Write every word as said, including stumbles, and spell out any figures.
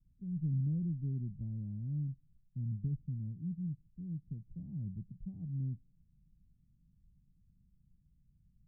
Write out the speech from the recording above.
Things are motivated by our own ambition or even spiritual pride. But the problem is,